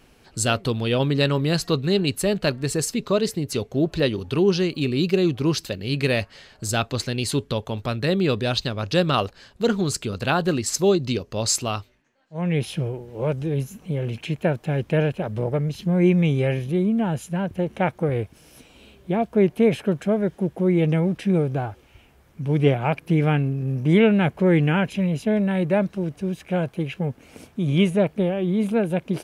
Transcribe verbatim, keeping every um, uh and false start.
Zato mu je omiljeno mjesto dnevni centar gdje se svi korisnici okupljaju, druže ili igraju društvene igre. Zaposleni su tokom pandemije, objašnjava Džemal, vrhunski odradili svoj dio posla. Oni su odnijeli čitav taj teret, a Boga mi smo i mi, jer i nas, znate kako je. Jako je teško čovjeku koji je naučio da bude aktivan, bilo na koji način i sve na jedan put uskratiš mu i izlazak iz